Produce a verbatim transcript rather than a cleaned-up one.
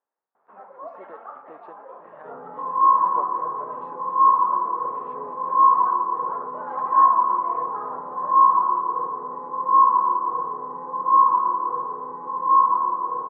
He said that intention behind it is to support financial discipline of a commercial